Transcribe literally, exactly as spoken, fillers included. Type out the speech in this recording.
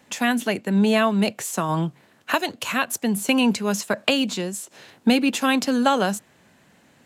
translate the Meow Mix song. Haven't cats been singing to us for ages? Maybe trying to lull us?